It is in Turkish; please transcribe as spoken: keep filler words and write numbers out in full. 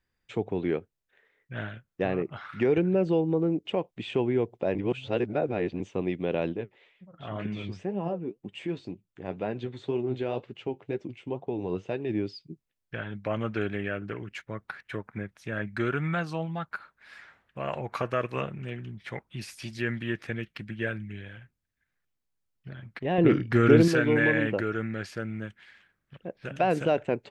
çok oluyor. Yani Yani a- görünmez olmanın çok bir şovu yok bence. Boş ver, ben ben insanıyım herhalde. Çünkü anladım. düşünsene abi, uçuyorsun. Yani bence bu sorunun cevabı çok net uçmak olmalı. Sen ne diyorsun? Yani bana da öyle geldi, uçmak çok net. Yani görünmez olmak va- o kadar da ne bileyim çok isteyeceğim bir yetenek gibi gelmiyor ya. Yani gö- Yani görünmez görünsen ne, olmanın da görünmesen ne. Sen, ben sen- zaten